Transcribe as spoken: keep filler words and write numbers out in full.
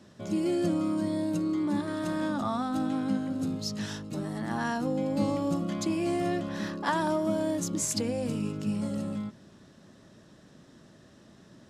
You in my arms. When I awoke, dear, I was mistaken.